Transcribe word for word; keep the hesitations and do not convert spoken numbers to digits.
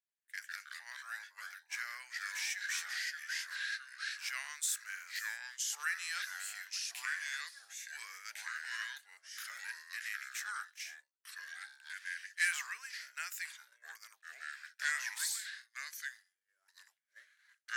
Captain Conrad, Brother Joe, Joe Shusha, John Smith, John Smith, or any other human can or would, quote-unquote, cut it in any church. It is really nothing more than a roll of the dice.